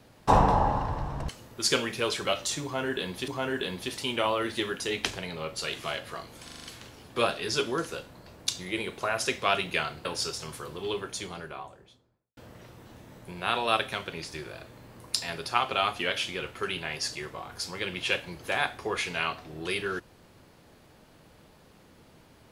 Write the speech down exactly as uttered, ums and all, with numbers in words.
This gun retails for about two hundred fifteen dollars, give or take, depending on the website you buy it from. But is it worth it? You're getting a plastic body gun system for a little over two hundred dollars. Not a lot of companies do that. And to top it off, you actually get a pretty nice gearbox. And we're going to be checking that portion out later.